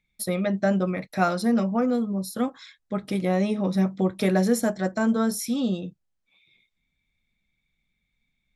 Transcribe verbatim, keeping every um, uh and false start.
estoy inventando, Mercado se enojó y nos mostró porque ella dijo, o sea, ¿por qué las está tratando así?